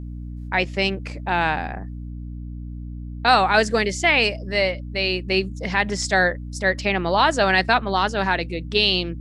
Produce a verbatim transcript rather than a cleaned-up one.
I think, uh, oh, I was going to say that they, they had to start, start Tana Milazzo. And I thought Milazzo had a good game.